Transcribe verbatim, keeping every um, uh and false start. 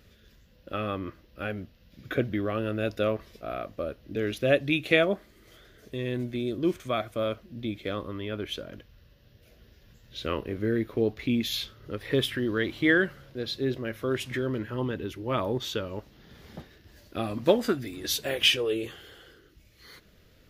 Um, I'm could be wrong on that though, uh, but there's that decal and the Luftwaffe decal on the other side. So a very cool piece of history right here. This is my first German helmet as well, so um, both of these actually